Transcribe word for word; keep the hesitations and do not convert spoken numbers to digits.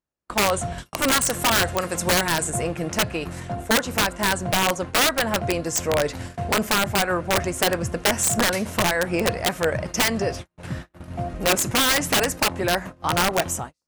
cause of a massive fire at one of its warehouses in Kentucky. forty-five thousand barrels of bourbon have been destroyed. One firefighter reportedly said it was the best smelling fire he had ever attended. No surprise, that is popular on our website.